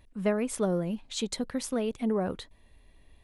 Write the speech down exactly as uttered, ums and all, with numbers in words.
Very slowly, she took her slate and wrote,